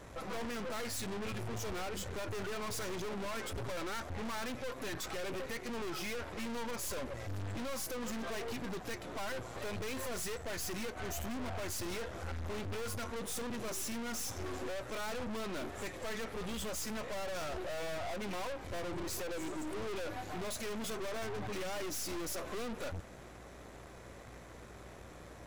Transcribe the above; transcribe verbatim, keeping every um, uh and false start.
para aumentar esse número de funcionários para atender a nossa região norte do Paraná, uma área importante, que é a área de tecnologia e inovação. E nós estamos indo com a equipe do Tecpar também fazer parceria, construir uma parceria com empresas na produção de vacinas é, para a área humana. O Tecpar já produz vacina para é, animal, para o Ministério da Agricultura, e nós queremos agora ampliar esse, essa planta